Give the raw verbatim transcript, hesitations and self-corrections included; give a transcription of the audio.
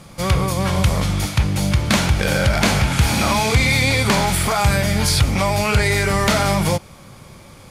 Yeah. No ego fights, no later